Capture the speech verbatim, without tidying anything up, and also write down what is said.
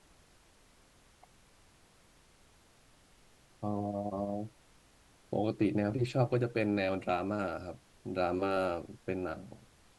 เอ่อปกติแนวที่ชอบก็จะเป็นแนวดราม่าครับดราม่าเป็นหนัง